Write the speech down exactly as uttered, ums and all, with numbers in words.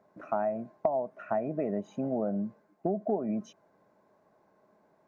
台报台北的新闻多过于